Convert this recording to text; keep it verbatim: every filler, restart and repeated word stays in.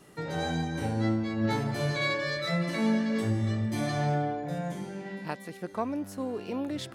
Herzlich willkommen zu Im Gespräch